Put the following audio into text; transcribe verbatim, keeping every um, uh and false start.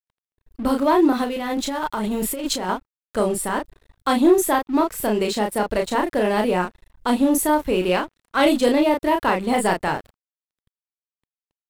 भगवान महावीरांच्या अहिंसेच्या कंसात अहिंसात्मक संदेशाचा प्रचार करणाऱ्या अहिंसा फेऱ्या आणि जनयात्रा काढल्या जातात.